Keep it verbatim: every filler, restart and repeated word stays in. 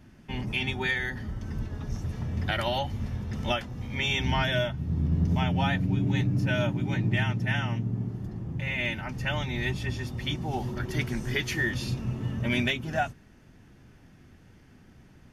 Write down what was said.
anywhere at all. Like me and my uh, my wife, we went uh, we went downtown, and I'm telling you, it's just just people are taking pictures. I mean, they get up.